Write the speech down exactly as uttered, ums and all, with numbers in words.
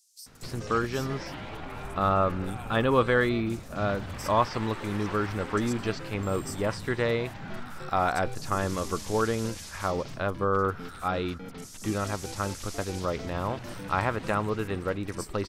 recent versions. Um, I know a very uh, awesome looking new version of Ryu just came out yesterday uh, at the time of recording. However, I do not have the time to put that in right now. I have it downloaded and ready to replace